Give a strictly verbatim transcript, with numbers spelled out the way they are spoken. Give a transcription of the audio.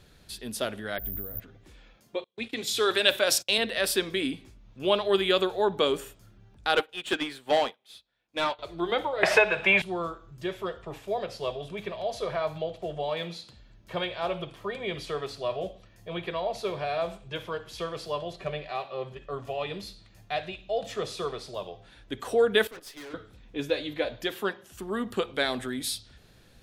inside of your Active Directory. But we can serve N F S and S M B, one or the other or both, out of each of these volumes. Now, remember I said that these were different performance levels. We can also have multiple volumes coming out of the premium service level, and we can also have different service levels coming out of, the, or volumes at the ultra service level. The core difference here is that you've got different throughput boundaries